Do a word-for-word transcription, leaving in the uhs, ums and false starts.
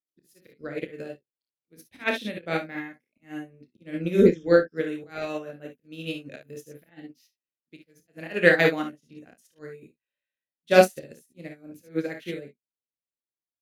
specific writer that was passionate about Mac and, you know, knew his work really well and like the meaning of this event, because as an editor, I wanted to do that story justice, you know, and so it was actually like